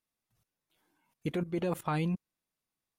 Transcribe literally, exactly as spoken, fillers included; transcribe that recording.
It would be the fine.